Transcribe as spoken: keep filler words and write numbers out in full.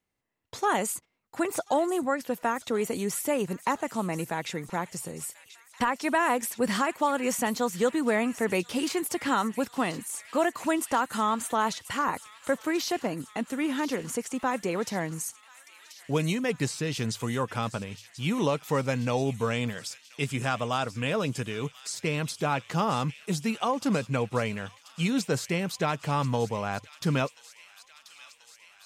Plus, Quince only works with factories that use safe and ethical manufacturing practices. Pack your bags with high-quality essentials you'll be wearing for vacations to come with Quince. Go to quince.com slash pack for free shipping and three sixty-five day returns. When you make decisions for your company, you look for the no-brainers. If you have a lot of mailing to do, Stamps dot com is the ultimate no-brainer. Use the Stamps dot com mobile app to mail...